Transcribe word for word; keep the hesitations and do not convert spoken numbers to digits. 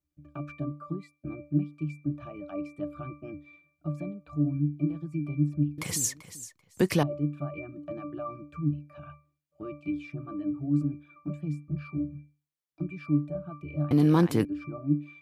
Abstand größten und mächtigsten Teilreichs der Franken, auf seinem Thron in der Residenz Metis. Bekleidet war er mit einer blauen Tunika, rötlich schimmernden Hosen und festen Schuhen. Um die Schulter hatte er einen Mantel geschlungen,